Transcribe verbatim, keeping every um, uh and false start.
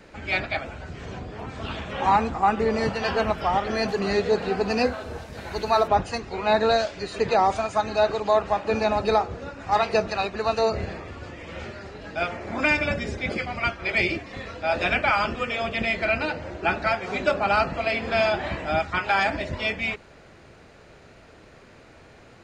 aunty नियोजन parliament नियोजक इबंदी तुम्हारा पक्ष कुरुनागल डिस्ट्रिक्ट आसन संविधायक बावट पत्नी आरंभ पिबंध कुरुनागल डिस्ट्रिक्ट දැනට ආණ්ඩුව නියෝජනය කරන ලංකා විවිධ පළාත්වල ඉන්න කණ්ඩායම් එස් ජේ බී